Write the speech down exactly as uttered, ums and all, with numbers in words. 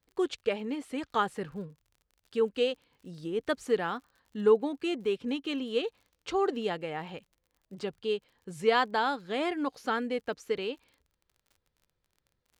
کچھ کہنے سے قاصر ہوں کیونکہ یہ تبصرہ لوگوں کے دیکھنے کے لیے چھوڑ دیا گیا ہے، جبکہ زیادہ غیر نقصان دہ تبصرے